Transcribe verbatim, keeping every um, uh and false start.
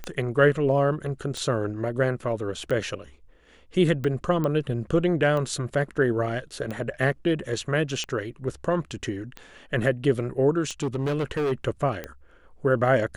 in great alarm and concern, my grandfather especially. He had been prominent in putting down some factory riots and had acted as magistrate with promptitude and had given orders to the military to fire, whereby a